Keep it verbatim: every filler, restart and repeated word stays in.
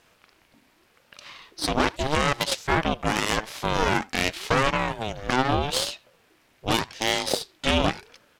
So what you have is photograph for a photo who knows what he's doing.